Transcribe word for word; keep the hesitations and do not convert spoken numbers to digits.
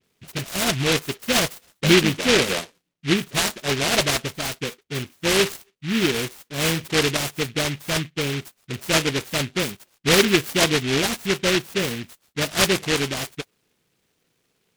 can have more success moving forward. We've talked a lot about the fact that in first years, Lions quarterbacks have done some things and struggled with some things. Brady has struggled less with those things than other quarterbacks.